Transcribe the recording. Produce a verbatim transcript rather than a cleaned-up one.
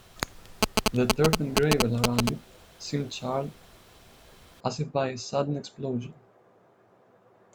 The dirt and gravel around it seemed charred, as if by a sudden explosion.